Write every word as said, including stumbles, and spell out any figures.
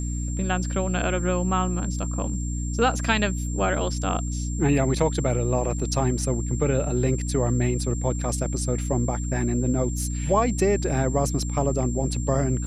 in Landskrona, Örebro, Malmö and Stockholm. So that's kind of where it all starts. And yeah, we talked about it a lot at the time, so we can put a, a link to our main sort of podcast episode from back then in the notes. Why did uh, Rasmus Paludan want to burn